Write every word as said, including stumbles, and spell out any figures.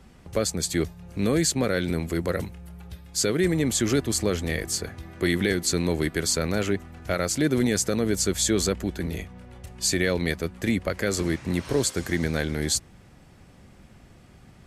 опасностью, но и с моральным выбором. Со временем сюжет усложняется, появляются новые персонажи, а расследование становится все запутаннее. Сериал «Метод три» показывает не просто криминальную историю,